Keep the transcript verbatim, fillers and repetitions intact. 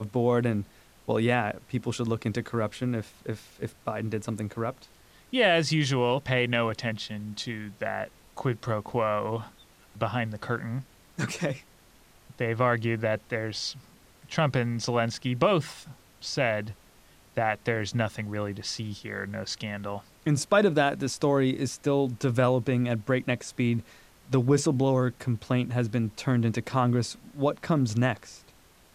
board and, well, yeah, people should look into corruption if, if, if Biden did something corrupt? Yeah, as usual, pay no attention to that quid pro quo behind the curtain. Okay. They've argued that there's Trump and Zelensky both said that there's nothing really to see here, no scandal. In spite of that, the story is still developing at breakneck speed. The whistleblower complaint has been turned into Congress. What comes next?